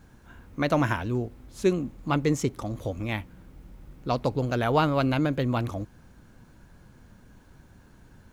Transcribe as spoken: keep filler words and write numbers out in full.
ไม่ต้องมาหาลูกซึ่งมันเป็นสิทธิ์ของผมไงเราตกลงกันแล้วว่าวันนั้นมันเป็นวันของ